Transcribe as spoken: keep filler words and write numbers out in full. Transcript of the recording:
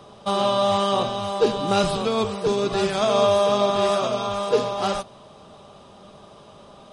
مظلوم بود یا